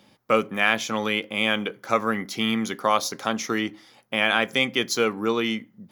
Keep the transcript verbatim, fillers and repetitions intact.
both nationally and covering teams across the country. And I think it's a really